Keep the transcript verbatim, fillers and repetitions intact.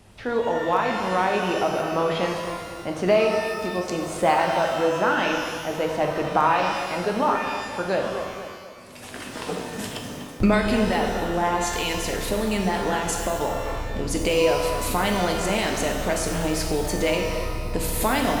through a wide variety of emotions, and today people seem sad but resigned as they said goodbye and good luck for good. Marking that last answer, filling in that last bubble. It was a day of final exams at Preston High School today. The final